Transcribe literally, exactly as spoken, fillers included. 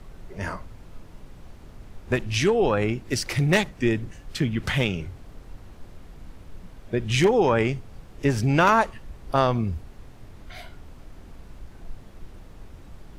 now. That joy is connected to your pain. That joy is not um,